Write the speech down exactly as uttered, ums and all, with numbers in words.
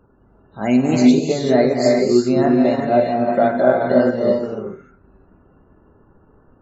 Chinese chicken rice, durian, bengal and prata.